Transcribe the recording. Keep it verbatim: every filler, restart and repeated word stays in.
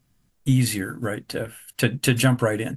easier, right, to, to, to jump right in.